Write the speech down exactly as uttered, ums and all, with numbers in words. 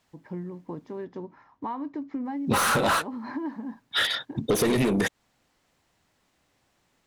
뭐 별로 뭐 어쩌고저쩌고 뭐 아무튼 불만이 많았죠. 또 생겼는데.